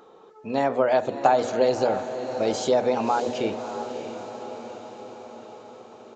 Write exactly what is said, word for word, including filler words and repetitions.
Never advertise razor by shaving a monkey.